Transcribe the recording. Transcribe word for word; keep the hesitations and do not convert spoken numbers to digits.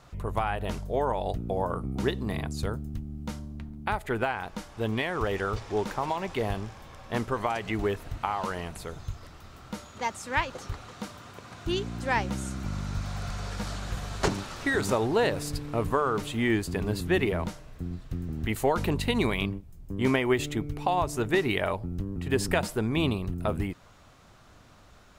provide an oral or written answer. After that, the narrator will come on again and provide you with our answer. That's right. He drives. Here's a list of verbs used in this video. Before continuing, you may wish to pause the video to discuss the meaning of these.